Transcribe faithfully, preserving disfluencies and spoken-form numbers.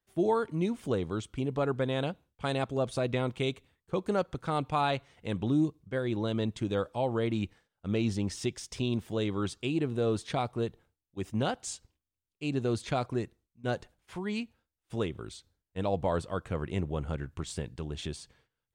Four new flavors: peanut butter banana, pineapple upside down cake, coconut pecan pie, and blueberry lemon to their already amazing sixteen flavors. Eight of those chocolate with nuts, eight of those chocolate nut-free flavors. And all bars are covered in one hundred percent delicious